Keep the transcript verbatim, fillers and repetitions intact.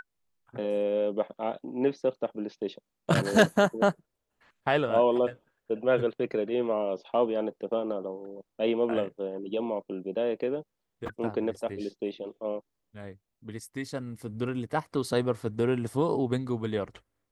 آه بح... نفسي افتح بلاي ستيشن يعني. حلو. اه والله في دماغي الفكرة دي مع اصحابي، يعني اتفقنا لو اي مبلغ أي. نجمعه في البداية كده تفتح ممكن بلاي نفتح بلاي ستيشن. ستيشن. اه أي. بلاي ستيشن في الدور اللي تحت، وسايبر في الدور اللي فوق، وبنج وبلياردو.